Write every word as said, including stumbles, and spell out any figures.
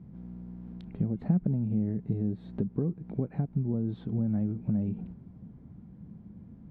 Okay, what's happening here is the bro what happened was when I when I